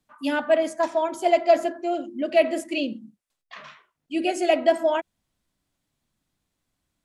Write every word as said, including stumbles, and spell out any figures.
यहाँ पर इसका फॉन्ट सेलेक्ट कर सकते हो. Look at the screen. You can select the font.